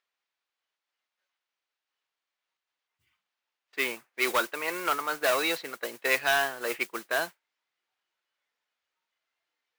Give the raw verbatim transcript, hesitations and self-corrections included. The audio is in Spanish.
Sí, igual también no nomás de audio, sino también te deja la dificultad.